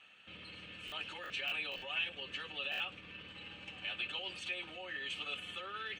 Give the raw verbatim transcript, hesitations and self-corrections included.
Front court, Johnny O'Brien will dribble it out. And the Golden State Warriors, for the third